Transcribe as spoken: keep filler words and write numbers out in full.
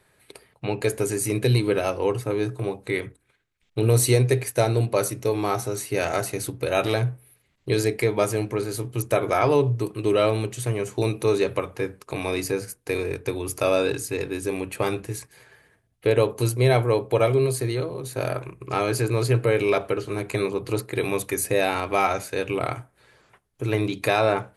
Como que hasta se siente liberador, ¿sabes? Como que uno siente que está dando un pasito más hacia, hacia superarla. Yo sé que va a ser un proceso pues tardado, du- duraron muchos años juntos y aparte, como dices, te, te gustaba desde, desde mucho antes. Pero pues mira, bro, por algo no se dio, o sea, a veces no siempre la persona que nosotros queremos que sea va a ser la, pues, la indicada.